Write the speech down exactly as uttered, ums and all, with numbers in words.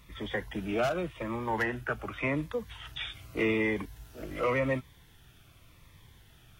sus actividades en un noventa por ciento. Eh, obviamente